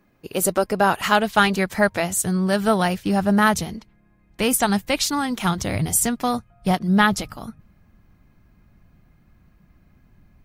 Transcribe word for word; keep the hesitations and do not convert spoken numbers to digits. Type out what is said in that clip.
is a book about how to find your purpose and live the life you have imagined, based on a fictional encounter in a simple yet magical